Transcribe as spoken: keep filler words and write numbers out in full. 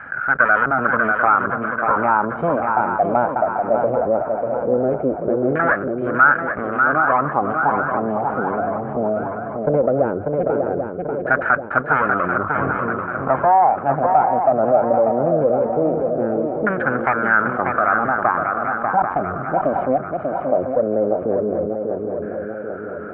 แต่ละมันจะมีความสวยงามที่ต่างกันมากเราจะเห็นว่าดูไหมที่ดูนี้เหมือนหิมะหิมะร้อนของฝั่งทางสีเสน่ห์บางอย่างเสน่ห์บางอย่างชัดชัดชัดเจนอะไรนั้นแล้วก็ในศิลปะในตอนนั้นเนี่ยมันนี่เลยที่นั่งชมความงามของแต่ละศาสตร์ภาพแห่งวิถีชีวิตของคนในส่วน